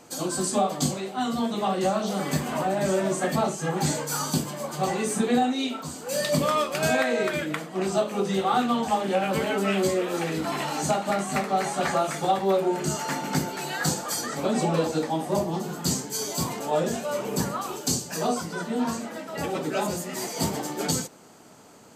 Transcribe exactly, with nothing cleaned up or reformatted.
Donc ce soir, pour les un an de mariage, ouais, ouais, ça passe. Hein. Fabrice et Mélanie, ouais, on les applaudir. Un an de mariage, ouais, ouais, ouais, ouais. Ça passe, ça passe, ça passe. Bravo à vous. C'est vrai, ils ont l'air d'être en forme. Hein. Ouais. Ça va, c'est bien. Hein.